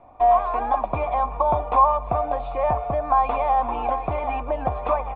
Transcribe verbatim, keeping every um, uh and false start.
And I'm getting phone calls from the chefs in Miami. The city been destroyed.